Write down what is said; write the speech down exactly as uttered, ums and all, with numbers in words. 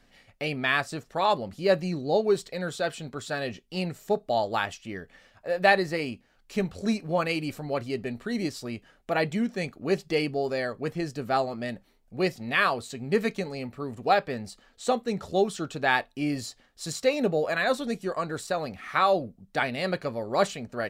a massive problem. He had the lowest interception percentage in football last year. That is a complete one eighty from what he had been previously, but I do think with Daboll there, with his development, with now significantly improved weapons, something closer to that is sustainable. And I also think you're underselling how dynamic of a rushing threat